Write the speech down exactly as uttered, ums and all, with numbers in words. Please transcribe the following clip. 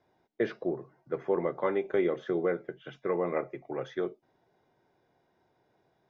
És curt, de forma cònica i el seu vèrtex es troba en l'articulació.